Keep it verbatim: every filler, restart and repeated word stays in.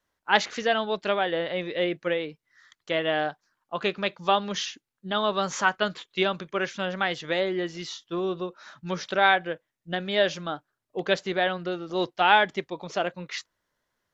acho que fizeram um bom trabalho aí, aí por aí. Que era, ok, como é que vamos não avançar tanto tempo e pôr as pessoas mais velhas, isso tudo, mostrar na mesma o que eles tiveram de, de lutar, tipo, a começar a conquistar